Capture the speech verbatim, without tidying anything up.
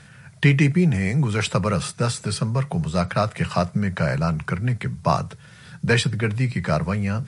TTP ने गुज़श्ता बरस दस दिसंबर को मुज़ाकरात के खात्मे का ऐलान करने के बाद दहशतगर्दी की कार्रवाइयां